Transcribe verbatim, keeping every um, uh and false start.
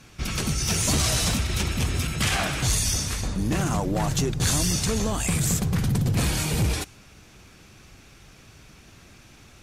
Now watch it come to life.